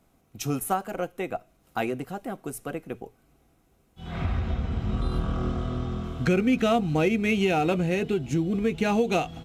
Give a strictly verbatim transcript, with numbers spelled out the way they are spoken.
झुलसा कर रख देगा। आइए दिखाते हैं आपको इस पर एक रिपोर्ट। गर्मी का मई में ये आलम है तो जून में क्या होगा?